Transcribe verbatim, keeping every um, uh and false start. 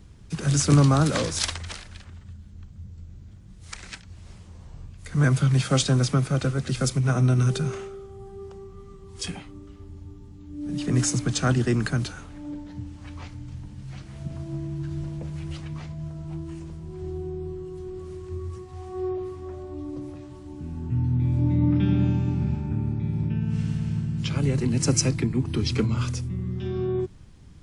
Sieht alles so normal aus. Ich kann mir einfach nicht vorstellen, dass mein Vater wirklich was mit einer anderen hatte. Tja. Wenn ich wenigstens mit Charlie reden könnte. Charlie hat in letzter Zeit genug durchgemacht.